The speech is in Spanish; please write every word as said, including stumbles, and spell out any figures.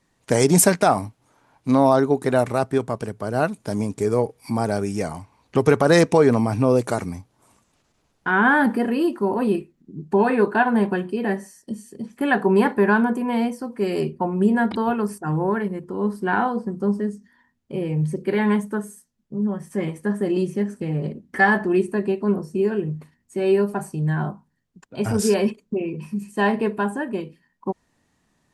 Tajín saltado, no algo que era rápido para preparar, también quedó maravillado. Lo preparé de pollo nomás, no de carne. Ah, qué rico. Oye, pollo, carne, cualquiera. Es, es, es que la comida peruana tiene eso que combina todos los sabores de todos lados. Entonces eh, se crean estas, no sé, estas delicias que cada turista que he conocido le- se ha ido fascinado. Eso sí, As- hay, que- ¿sabes qué pasa? Que